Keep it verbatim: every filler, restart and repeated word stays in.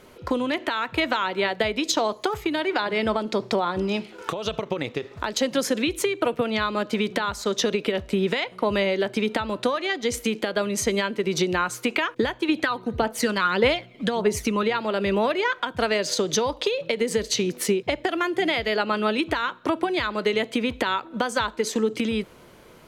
con un'età che varia dai diciotto fino ad arrivare ai novantotto anni. Cosa proponete? Al centro servizi proponiamo attività socio-ricreative come l'attività motoria gestita da un insegnante di ginnastica, l'attività occupazionale dove stimoliamo la memoria attraverso giochi ed esercizi, e per mantenere la manualità proponiamo delle attività basate sull'utilizzo